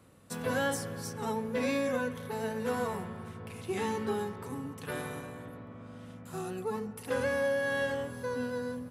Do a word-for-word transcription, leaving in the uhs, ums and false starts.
Brazos aún miro el reloj, queriendo encontrar algo entre